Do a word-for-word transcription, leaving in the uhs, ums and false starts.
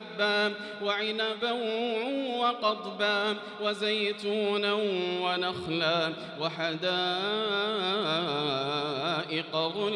وعنبا وقضبا وزيتونا ونخلا وحدائق غلبا